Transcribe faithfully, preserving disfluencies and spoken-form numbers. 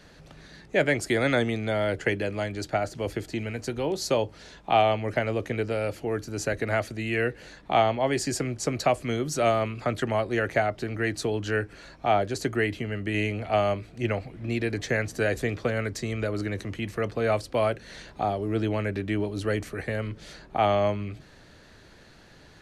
Yeah, thanks, Galen. I mean, uh, trade deadline just passed about fifteen minutes ago, so um, we're kind of looking to the forward to the second half of the year. Um, obviously, some some tough moves. Um, Hunter Motley, our captain, great soldier, uh, just a great human being. Um, you know, needed a chance to, I think, play on a team that was going to compete for a playoff spot. Uh, we really wanted to do what was right for him. Um,